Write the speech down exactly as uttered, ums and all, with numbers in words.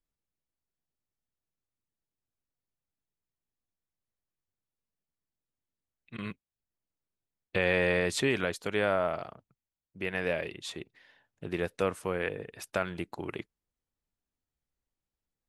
Mm, eh, sí, la historia viene de ahí, sí. El director fue Stanley Kubrick.